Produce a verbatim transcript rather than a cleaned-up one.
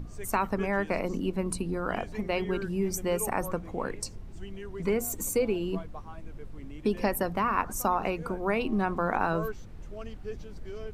South America, and even to Europe. They would use this as the port. This city, because of that, saw a great number of